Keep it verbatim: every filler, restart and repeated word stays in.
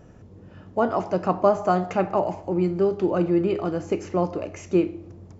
one of the couple's son climbed out of a window to a unit on the sixth floor to escape